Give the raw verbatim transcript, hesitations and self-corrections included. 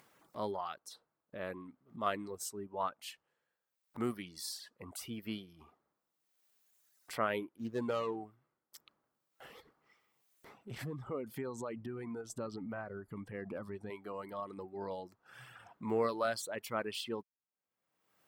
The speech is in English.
a lot and mindlessly watch movies and T V, trying, even though, even though it feels like doing this doesn't matter compared to everything going on in the world, more or less I try to shield